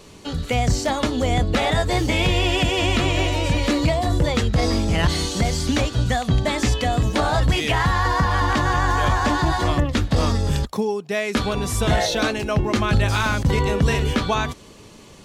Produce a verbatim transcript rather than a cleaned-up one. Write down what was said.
There's somewhere better than this, girl, baby. And I, let's make the best of what we got. Uh, uh, cool days when the sun's shining, no reminder I'm getting lit. Watch.